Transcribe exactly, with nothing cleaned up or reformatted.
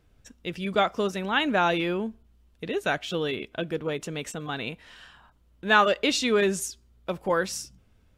If you got closing line value, it is actually a good way to make some money. Now, the issue is, of course,